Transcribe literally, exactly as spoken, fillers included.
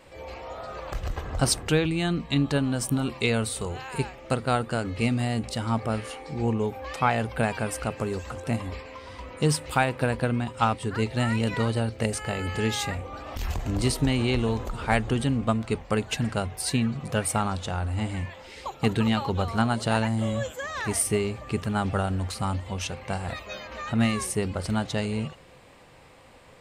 Australian international air show एक प्रकार का गेम है जहां पर वो लोग फायर क्रैकर्स का प्रयोग करते हैं। इस फायर क्रैकर में आप जो देख रहे हैं यह दो हज़ार तेईस का एक दृश्य है जिसमें ये लोग हाइड्रोजन बम के परीक्षण का सीन दर्शाना चाह रहे हैं। ये दुनिया को बतलाना चाह रहे हैं कि इससे कितना बड़ा नुकसान हो सकता है, हमें इससे बचना चाहिए।